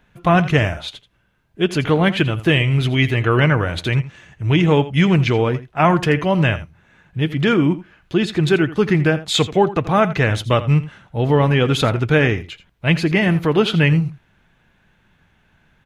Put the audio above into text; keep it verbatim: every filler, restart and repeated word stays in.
podcast. It's a collection of things we think are interesting, and we hope you enjoy our take on them. And if you do, please consider clicking that Support the Podcast button over on the other side of the page. Thanks again for listening.